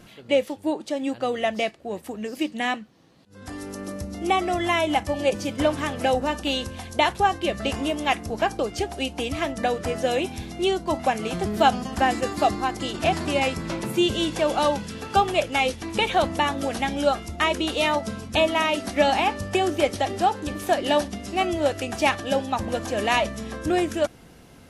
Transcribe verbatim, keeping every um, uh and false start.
để phục vụ cho nhu cầu làm đẹp của phụ nữ Việt Nam. Nanolife là công nghệ triệt lông hàng đầu Hoa Kỳ, đã qua kiểm định nghiêm ngặt của các tổ chức uy tín hàng đầu thế giới như Cục Quản lý Thực phẩm và Dược phẩm Hoa Kỳ F D A, C E châu Âu. Công nghệ này kết hợp ba nguồn năng lượng I B L, Align, R F tiêu diệt tận gốc những sợi lông, ngăn ngừa tình trạng lông mọc ngược trở lại, nuôi dưỡng